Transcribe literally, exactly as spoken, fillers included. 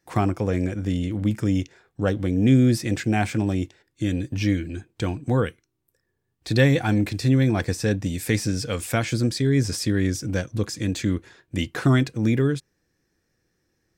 chronicling the weekly right-wing news internationally in June. Don't worry. Today, I'm continuing, like I said, the Faces of Fascism series, a series that looks into the current leaders.